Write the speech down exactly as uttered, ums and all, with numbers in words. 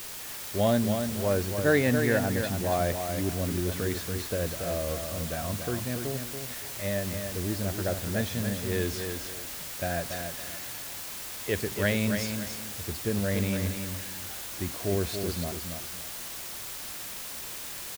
One was at the very end here, I mentioned why you would want to do this race instead of Unbound, for example. And the reason I forgot to mention is that if it rains, if it's been raining, the course does not